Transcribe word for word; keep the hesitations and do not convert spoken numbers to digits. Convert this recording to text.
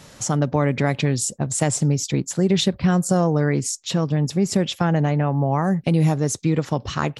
on the board of directors of Sesame Street's Leadership Council, Lurie's Children's Research Fund, and I know more. And you have this beautiful podcast